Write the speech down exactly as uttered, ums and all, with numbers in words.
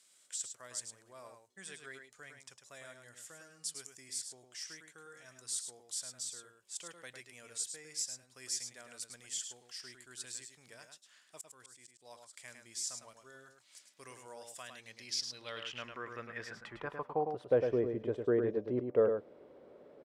surprisingly well. Here's a great prank to play on your friends with the Skulk Shrieker and the Skulk Sensor. Start by digging out a space and placing down as many Skulk Shriekers as you can get. Of course, these blocks can be somewhat rare, but overall finding a decently large number of them isn't too difficult, especially if you just raided a deep dark